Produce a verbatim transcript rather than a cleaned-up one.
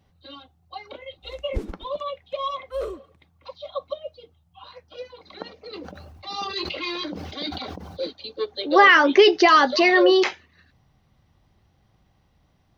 Done. Wait, where is bacon? Oh my god! I smell bacon! I can't bacon! I can't bacon! Wait, people think wow, good job, Jeremy.